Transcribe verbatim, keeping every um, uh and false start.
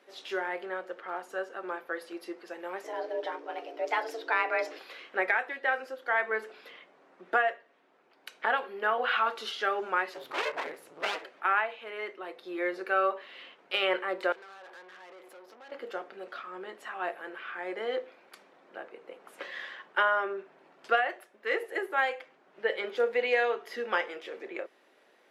It's dragging out the process of my first YouTube because I know I said I was going to jump when I get three thousand subscribers. And I got three thousand subscribers. But I don't know how to show my subscribers. Like, I hit it like years ago. And I don't know how to unhide it. So somebody could drop in the comments how I unhide it. Love you. Thanks. Um, but this is like the intro video to my intro video.